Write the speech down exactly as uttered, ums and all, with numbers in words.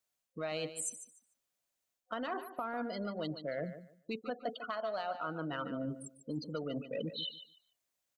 writes, on our farm in the winter, we put the cattle out on the mountains into the windridge.